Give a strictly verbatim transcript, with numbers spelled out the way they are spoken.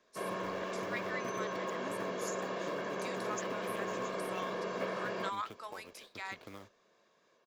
triggering content in this episode. We do talk about sexual assault. We're not going to get